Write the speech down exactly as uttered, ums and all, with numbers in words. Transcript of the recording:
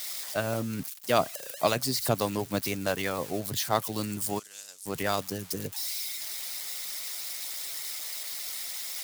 Um, ja, Alexis, ik ga dan ook meteen naar jou overschakelen voor, uh, voor ja, de... de